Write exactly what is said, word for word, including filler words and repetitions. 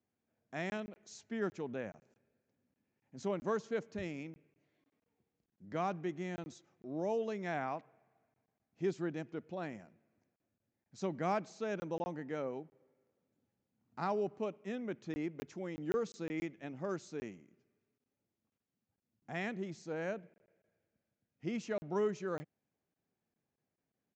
and spiritual death. And so in verse fifteen, God begins rolling out His redemptive plan. So God said in the long ago, I will put enmity between your seed and her seed. And He said, he shall bruise your head.